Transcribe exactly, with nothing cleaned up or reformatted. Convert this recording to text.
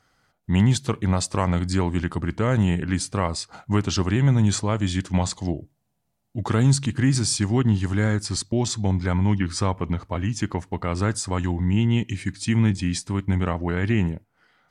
Министр иностранных дел Великобритании Лиз Трасс в это же время нанесла визит в Москву. Украинский кризис сегодня является способом для многих западных политиков показать свое умение эффективно действовать на мировой арене.